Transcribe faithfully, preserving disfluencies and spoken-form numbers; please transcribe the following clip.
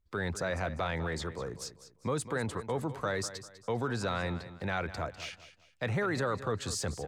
experience I had buying razor blades. Most brands were overpriced, overdesigned, and out of touch. At Harry's, our approach is simple.